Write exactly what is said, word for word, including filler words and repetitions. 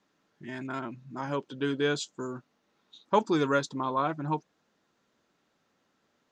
And um, I hope to do this for hopefully the rest of my life, and hope